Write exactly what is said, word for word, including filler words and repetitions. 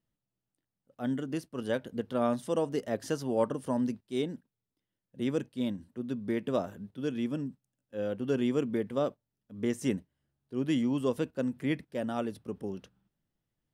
Under this project, the transfer of the excess water from the Kane River Kane to the Betwa to the river uh, to the river Betwa basin through the use of a concrete canal is proposed.